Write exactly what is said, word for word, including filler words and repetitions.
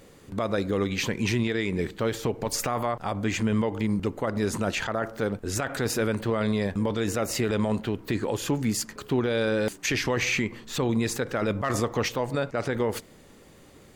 badań geologiczno-inżynieryjnych. To jest to podstawa, abyśmy mogli dokładnie znać charakter, zakres, ewentualnie modeలిzację remontu tych osuwisk, które w przyszłości są niestety, ale bardzo kosztowne, dlatego w